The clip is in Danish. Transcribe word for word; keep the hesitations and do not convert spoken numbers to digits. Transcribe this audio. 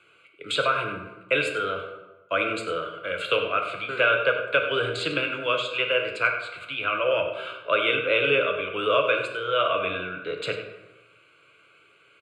jamen, så var han alle steder og ingen steder, øh, forstår mig ret, fordi mm. der, der, der brød han simpelthen nu også lidt af det taktiske, fordi han var over og hjælpe alle og ville rydde op alle steder og ville øh, tage